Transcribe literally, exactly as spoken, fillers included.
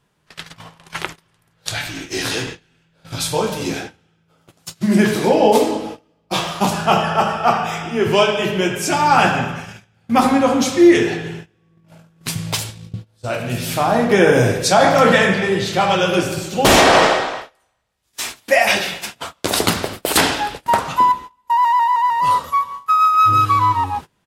Seid ihr irre? Was wollt ihr? Mir drohen? Ihr wollt nicht mehr zahlen. Machen wir doch ein Spiel. Seid nicht feige. Zeigt euch endlich, Kavallerist des Thrones. Berg!